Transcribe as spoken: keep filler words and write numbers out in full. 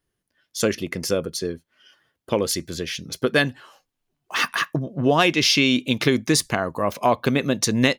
socially conservative policy positions. But then why does she include this paragraph? Our commitment to net